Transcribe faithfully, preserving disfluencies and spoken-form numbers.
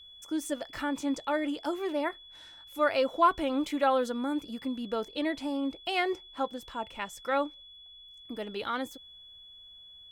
exclusive content already over there. For a whopping two dollars a month, you can be both entertained and help this podcast grow. I'm going to be honest.